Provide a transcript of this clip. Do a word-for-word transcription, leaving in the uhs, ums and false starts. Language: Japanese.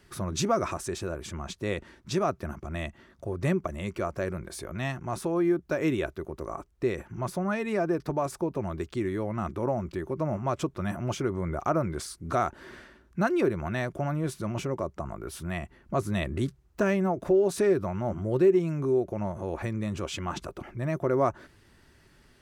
その磁場が発生してたりしまして、磁場っていうのはやっぱねこう電波に影響を与えるんですよね。まあそういったエリアということがあって、まあそのエリアで飛ばすことのできるようなドローンということもまあちょっとね面白い部分であるんですが、何よりもねこのニュースで面白かったのはですね、まずね立体の高精度のモデリングをこの変電所しましたと。でねこれは